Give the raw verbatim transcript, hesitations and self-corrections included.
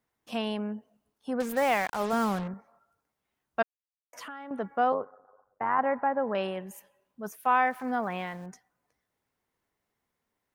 came, he was there alone. But by this time the boat, battered by the waves, was far from the land.